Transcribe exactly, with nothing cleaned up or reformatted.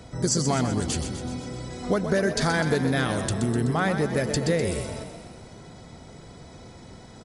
This is Lionel Richie. What better time than now to be reminded that today